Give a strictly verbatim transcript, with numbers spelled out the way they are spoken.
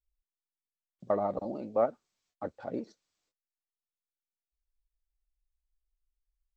बढ़ा रहा हूँ एक बार, अट्ठाईस,